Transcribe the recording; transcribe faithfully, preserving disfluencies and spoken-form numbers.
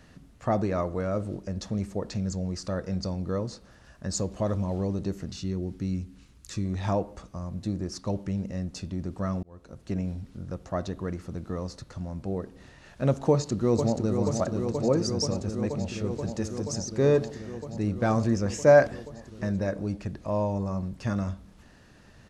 probably are aware of, in twenty fourteen is when we start End Zone Girls. And so part of my World of Difference year will be to help um, do the scoping and to do the groundwork of getting the project ready for the girls to come on board. And of course, the girls won't live on site with boys, and so just making sure the distance is good, the boundaries are set, and that we could all um, kind of